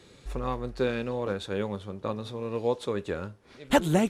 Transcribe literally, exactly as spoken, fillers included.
Vanavond uh, in orde, zei jongens, want anders worden er een rotzooitje. Het lijkt